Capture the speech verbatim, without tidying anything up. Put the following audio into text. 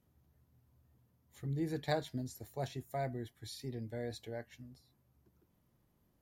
From these attachments the fleshy fibers proceed in various directions.